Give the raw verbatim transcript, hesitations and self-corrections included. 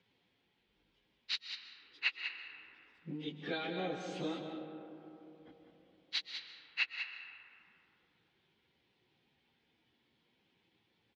Ni kalasa